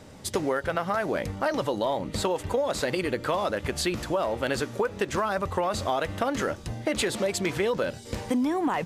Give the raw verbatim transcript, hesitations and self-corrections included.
to work on the highway. I live alone, so of course I needed a car that could seat twelve and is equipped to drive across Arctic tundra. It just makes me feel better. The new My